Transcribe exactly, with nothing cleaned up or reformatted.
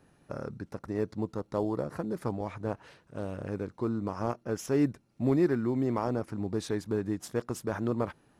بتقنيات متطورة. خلينا نفهم واحدة هذا الكل مع السيد منير اللومي معنا في المباشر رئيس بلدية صفاقس. صباح النور، مرحبا.